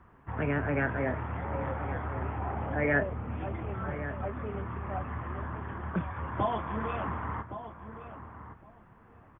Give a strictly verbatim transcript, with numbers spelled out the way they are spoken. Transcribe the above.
I got, I got, I got, I got, I got. Oh, you're in.